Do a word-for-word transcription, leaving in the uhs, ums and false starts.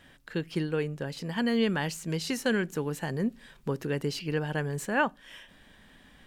그 길로 인도하시는 하나님의 말씀에 시선을 두고 사는 모두가 되시기를 바라면서요.